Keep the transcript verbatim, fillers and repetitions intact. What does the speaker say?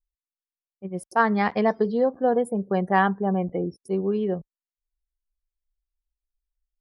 En España, el apellido Flores se encuentra ampliamente distribuido.